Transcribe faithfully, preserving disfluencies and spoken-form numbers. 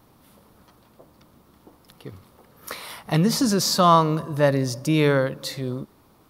Thank you. And this is a song that is dear to